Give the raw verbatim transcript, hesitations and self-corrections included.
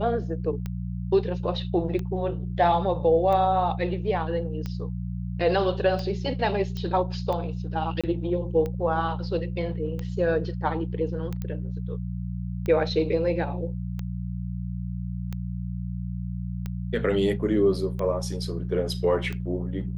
trânsito, o transporte público dá uma boa aliviada nisso. É, não no trânsito em si, né, mas te dá opções, te dá, alivia um pouco a, a sua dependência de estar ali presa num trânsito. Que eu achei bem legal. É, para mim é curioso falar assim sobre transporte público